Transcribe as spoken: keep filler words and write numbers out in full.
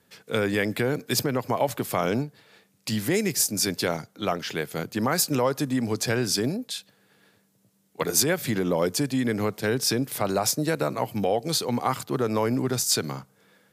äh, Jenke, ist mir noch mal aufgefallen, die wenigsten sind ja Langschläfer. Die meisten Leute, die im Hotel sind, oder sehr viele Leute, die in den Hotels sind, verlassen ja dann auch morgens um acht oder neun Uhr das Zimmer.